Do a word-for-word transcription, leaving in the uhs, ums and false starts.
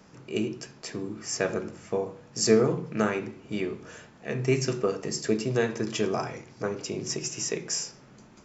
eight two seven four zero nine U and date of birth is twenty ninth July nineteen sixty six